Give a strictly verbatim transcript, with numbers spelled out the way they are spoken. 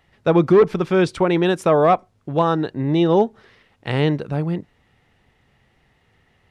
They were good for the first twenty minutes. They were up one nil and they went